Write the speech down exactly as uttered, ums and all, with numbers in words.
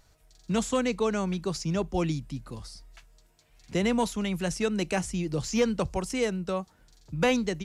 no son económicos, sino políticos. Tenemos una inflación de casi doscientos por ciento, veinte